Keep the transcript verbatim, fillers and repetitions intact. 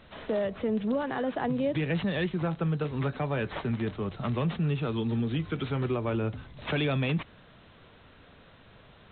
äh, Zensur und alles angeht? Wir rechnen ehrlich gesagt damit, dass unser Cover jetzt zensiert wird. Ansonsten nicht. Also unsere Musik wird es ja mittlerweile völliger Mainstream.